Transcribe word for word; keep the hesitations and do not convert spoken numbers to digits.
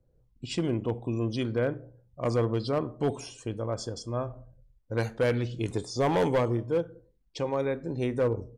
iki min doqquzuncu ildən Azərbaycan Boks Federasiyasına rəhbərlik edir. Zaman var idi, Kemaləddin Heydərov